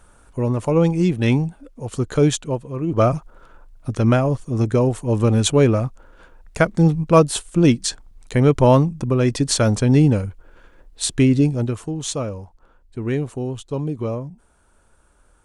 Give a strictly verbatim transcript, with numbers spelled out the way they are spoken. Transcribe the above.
For on the following evening, off the coast of Aruba, at the mouth of the Gulf of Venezuela, Captain Blood's fleet came upon the belated Santo Nino, speeding under full sail to reinforce Don Miguel